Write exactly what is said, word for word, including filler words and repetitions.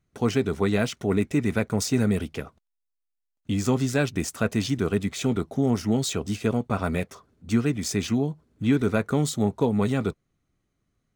projet de voyage pour l'été des vacanciers américains. Ils envisagent des stratégies de réduction de coûts en jouant sur différents paramètres, durée du séjour, lieu de vacances ou encore moyen de